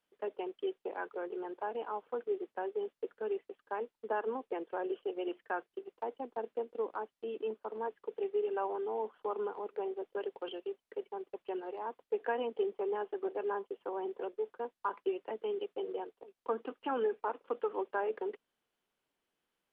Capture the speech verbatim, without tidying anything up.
Toate anchete agroalimentare au fost vizitate de inspectorii fiscali, dar nu pentru a li se verifica activitatea, dar pentru a fi informați cu privire la o nouă formă organizatorico-juridică de antreprenoriat pe care intenționează guvernanții să o introducă, activitatea independentă. Construcția unui parc fotovoltaic în